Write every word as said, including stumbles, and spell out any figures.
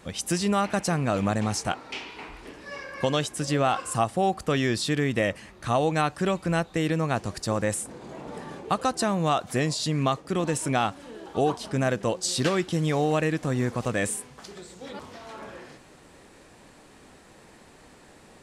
羊の赤ちゃんが生まれました。この羊はサフォークという種類で、顔が黒くなっているのが特徴です。赤ちゃんは全身真っ黒ですが、大きくなると白い毛に覆われるということです。